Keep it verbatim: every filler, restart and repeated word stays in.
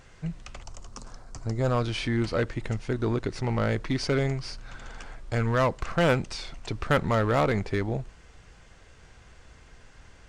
Again, I'll just use ipconfig to look at some of my I P settings, and route print to print my routing table.